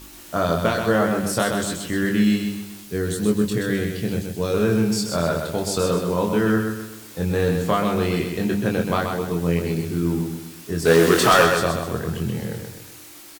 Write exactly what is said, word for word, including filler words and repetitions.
uh, background in cybersecurity. There's libertarian Kenneth Blevins, uh, Tulsa welder, and then finally independent Michael Delaney, who is a retired software engineer.